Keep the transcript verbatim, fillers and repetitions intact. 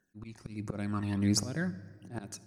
weekly Bodaimania newsletter at